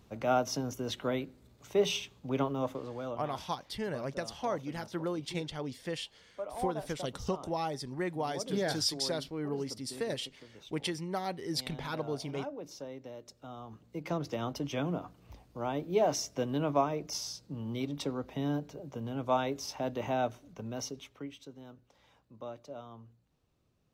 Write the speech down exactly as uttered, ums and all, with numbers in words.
But God sends this great fish. We don't know if it was a whale or not. On a hot tuna. But, like, that's uh, hard. You'd have to really change how we fish for the fish, like hook-wise and rig-wise, to, yeah. to successfully release these fish, which is not as and, compatible uh, as you may. I would say that um, it comes down to Jonah, right? Yes, the Ninevites needed to repent. The Ninevites had to have the message preached to them. But um,